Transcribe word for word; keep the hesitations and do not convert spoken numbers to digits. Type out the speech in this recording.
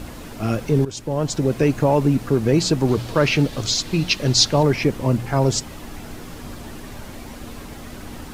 uh, in response to what they call the pervasive repression of speech and scholarship on Palestine.